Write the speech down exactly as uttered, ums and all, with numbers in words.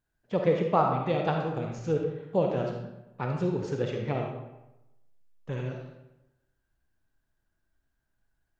就可以去报名掉当初可能是获得百分之五十的选票的